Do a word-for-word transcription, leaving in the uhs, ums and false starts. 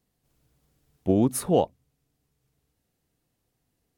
不错。